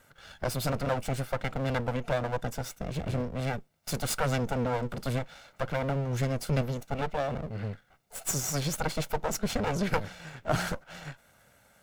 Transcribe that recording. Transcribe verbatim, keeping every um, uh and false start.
Já jsem se na to naučil, že fakt jako mě nebaví plánovat ty cesty, že, že, že si to zkazím ten dojem, protože pak najednou může něco nebýt podle plánu. Mm-hmm. Což je strašně špatná zkušenost, že?